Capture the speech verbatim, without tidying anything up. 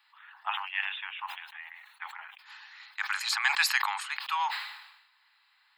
las mujeres y los hombres de, de Ucrania. Y precisamente este conflicto